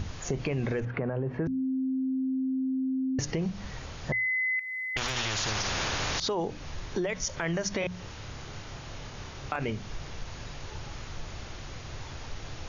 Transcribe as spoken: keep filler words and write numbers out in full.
Second, risk analysis, testing, and evaluations. So let's understand planning.